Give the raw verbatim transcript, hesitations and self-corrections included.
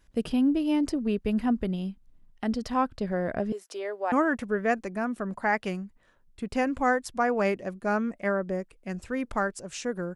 The king began to weep in company, and to talk to her of his dear wife. In order to prevent the gum from cracking, to ten parts by weight of gum arabic and three parts of sugar,